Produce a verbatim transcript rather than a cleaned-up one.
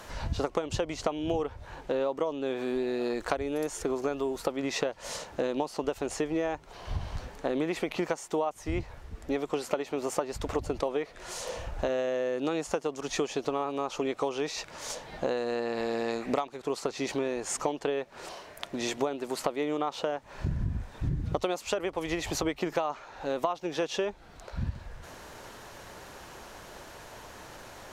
że tak powiem, przebić tam mur obronny Kariny. Z tego względu ustawili się mocno defensywnie. Mieliśmy kilka sytuacji, nie wykorzystaliśmy w zasadzie stuprocentowych. No niestety odwróciło się to na, na naszą niekorzyść. Bramkę, którą straciliśmy z kontry, gdzieś błędy w ustawieniu nasze. Natomiast w przerwie powiedzieliśmy sobie kilka ważnych rzeczy.